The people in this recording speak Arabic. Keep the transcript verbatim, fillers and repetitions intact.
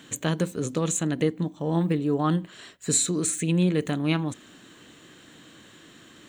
يستهدف إصدار سندات مقاومة باليوان في السوق الصيني لتنويع مصادر